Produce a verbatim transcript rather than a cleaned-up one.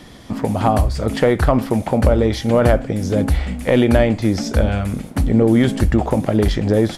From house, actually comes from compilation. What happens is that early nineties, um, you know, we used to do compilations. I used